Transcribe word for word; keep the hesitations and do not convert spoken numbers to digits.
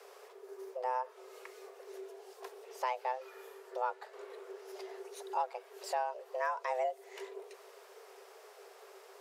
the cycle work. Okay, so now I will